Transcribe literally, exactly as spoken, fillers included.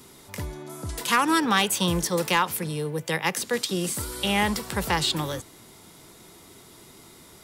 Count on my team to look out for you with their expertise and professionalism.